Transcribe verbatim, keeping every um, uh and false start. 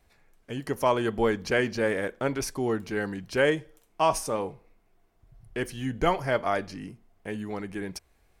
And you can follow your boy J J at underscore Jeremy J. Also, if you don't have I G and you want to get into